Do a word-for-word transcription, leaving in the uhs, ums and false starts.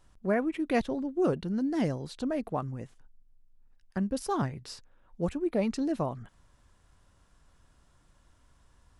Where would you get all the wood and the nails to make one with? And besides, what are we going to live on?